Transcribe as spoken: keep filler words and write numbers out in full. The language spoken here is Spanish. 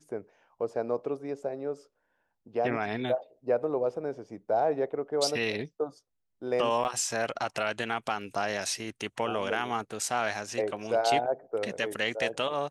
existen. O sea, en otros diez años ya ni siquiera, Imagínate. ya no lo vas a necesitar, ya creo que van a ser Sí, estos todo lentes. va a ser a través de una pantalla así, tipo Ándale. holograma, tú sabes, así como un chip Exacto, que te proyecte exacto. todo